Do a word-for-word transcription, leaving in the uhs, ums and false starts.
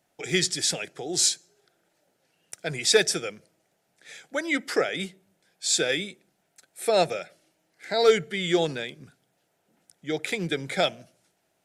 were his disciples, and he said to them, "When you pray, say, 'Father, hallowed be your name. Your kingdom come.